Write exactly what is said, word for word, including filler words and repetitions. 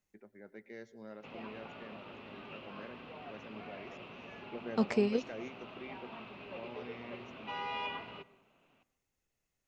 Fíjate que es una de las comidas que más me gusta comer, pues, en mi país. Lo que es un Ok. pescadito frito con tostones, como